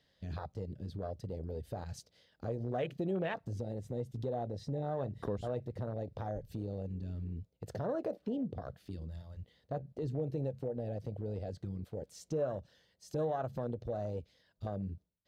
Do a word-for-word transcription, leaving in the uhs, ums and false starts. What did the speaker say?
and hopped in as well today really fast. I like the new map design. It's nice to get out of the snow, and of course. I like the kind of like pirate feel, and um, it's kind of like a theme park feel now, and that is one thing that Fortnite I think really has going for it. Still, still a lot of fun to play. Um,